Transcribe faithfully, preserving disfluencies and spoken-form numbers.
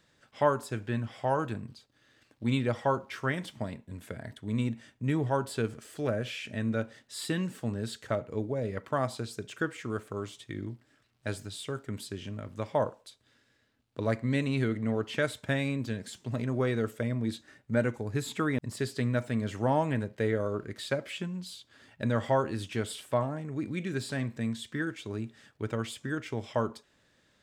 Hearts have been hardened. We need a heart transplant, in fact. We need new hearts of flesh and the sinfulness cut away, a process that Scripture refers to as the circumcision of the heart. But like many who ignore chest pains and explain away their family's medical history, insisting nothing is wrong and that they are exceptions and their heart is just fine, we, we do the same thing spiritually with our spiritual heart.